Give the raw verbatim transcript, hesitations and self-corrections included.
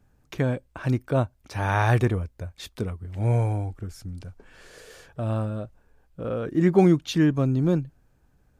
이렇게 하니까 잘 데려왔다 싶더라고요. 오, 그렇습니다. 아, 어, 일공육칠 번님은